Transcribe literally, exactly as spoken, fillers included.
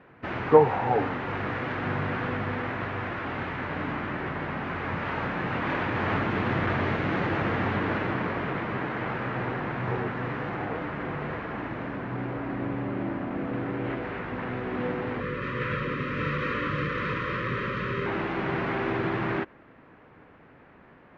Go home.